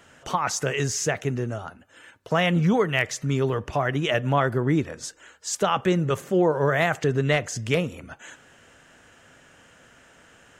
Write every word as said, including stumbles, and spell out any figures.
Pasta is second to none. Plan your next meal or party at Margarita's. Stop in before or after the next game.